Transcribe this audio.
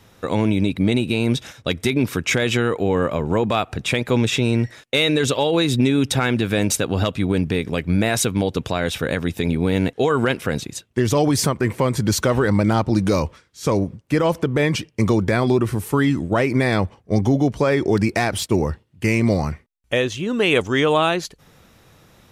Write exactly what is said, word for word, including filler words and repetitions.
own unique mini games like digging for treasure or a robot Pachinko machine. And there's always new timed events that will help you win big, like massive multipliers for everything you win or rent frenzies. There's always something fun to discover in Monopoly Go. So get off the bench and go download it for free right now on Google Play or the App Store. Game on. As you may have realized,